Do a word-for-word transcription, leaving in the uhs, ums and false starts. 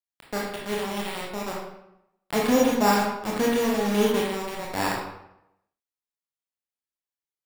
but we don't have any photo. I told you about, I told you an amazing moment about